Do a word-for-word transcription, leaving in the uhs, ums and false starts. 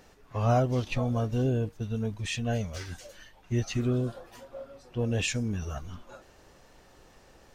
آخه هر بار که اومده بدون گوشی نیومده، یه تیر و دو نشون میزنه.